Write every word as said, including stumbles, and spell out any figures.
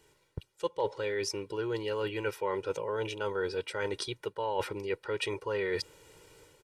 Football players in blue and yellow uniforms with orange numbers are trying to keep the ball from the approaching players.